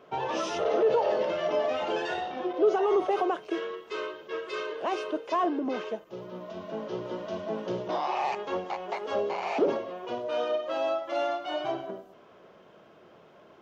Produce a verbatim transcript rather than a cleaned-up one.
Nous allons nous faire remarquer. Reste calme, mon chien.